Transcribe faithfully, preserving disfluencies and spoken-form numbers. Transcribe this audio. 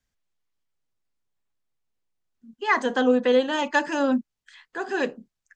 พี่อาจจะตะลุยไปเรื่อยๆก็คือก็คือ